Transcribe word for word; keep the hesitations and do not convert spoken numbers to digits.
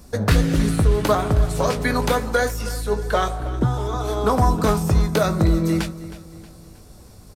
Não one consider me.